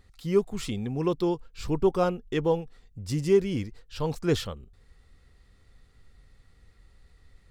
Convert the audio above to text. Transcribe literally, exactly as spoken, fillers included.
Kyokushin মূলত Shotokan এবং জিজে-রির সংশ্লেষণ।